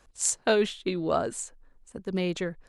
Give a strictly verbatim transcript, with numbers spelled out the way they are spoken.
"So she was," said the Major,